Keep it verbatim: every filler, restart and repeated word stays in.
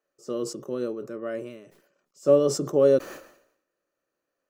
Solo Sikoa with the right hand. Solo Sikoa